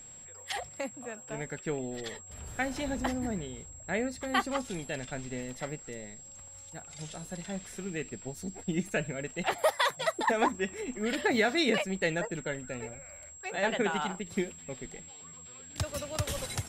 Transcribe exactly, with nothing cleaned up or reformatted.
でなんか今日配信始める前に「あよろしくお願いします」みたいな感じで喋って「いやほんとあさり早くするで」ってボソってゆうさんに言われて「いやマジでウルタやべえやつみたいになってるから」みたいな。あやめてできるできる。オッケーオッケー。どこどこどこどこ。